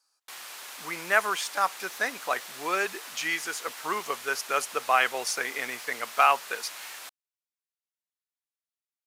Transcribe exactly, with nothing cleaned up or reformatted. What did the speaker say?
we never stop to think, like, would Jesus approve of this? Does the Bible say anything about this?